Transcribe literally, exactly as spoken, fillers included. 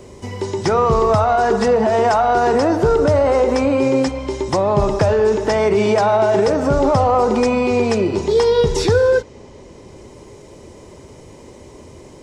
जो आज है आरज़ू मेरी वो कल तेरी आरज़ू होगी।